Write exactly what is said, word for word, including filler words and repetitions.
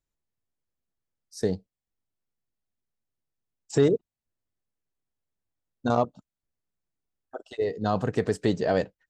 Sí. ¿Sí? No, porque, no, porque pues pille, a ver.